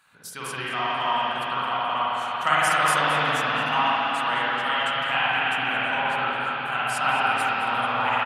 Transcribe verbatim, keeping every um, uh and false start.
Steel City Falcon, Pittsburgh Falcon, trying to sell something that's not, right? Trying to tap into that culture kind of sideways from one of